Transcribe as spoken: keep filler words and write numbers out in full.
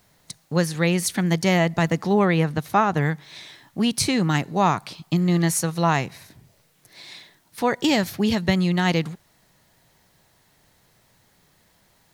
was raised from the dead by the glory of the Father, we too might walk in newness of life. For if we have been united